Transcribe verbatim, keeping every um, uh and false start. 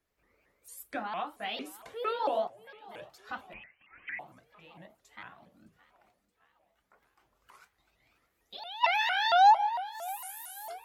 Scarface Claw, the toughest bomb in town.